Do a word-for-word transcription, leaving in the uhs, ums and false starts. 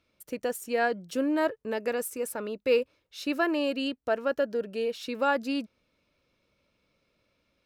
स्थितस्य जुन्नर् नगरस्य समीपे शिवनेरी पर्वतदुर्गे शिवाजी